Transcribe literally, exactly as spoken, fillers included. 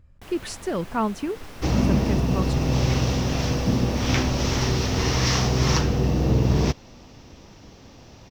Keep still, can't you? said the Kit crossly.